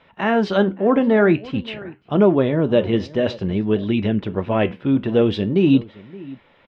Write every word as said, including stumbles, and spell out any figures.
As an ordinary teacher, unaware that his destiny would lead him to provide food to those in need,